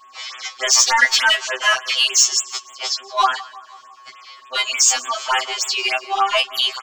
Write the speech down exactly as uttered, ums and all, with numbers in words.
The start time for that piece is, is one. When you simplify this, you get y equals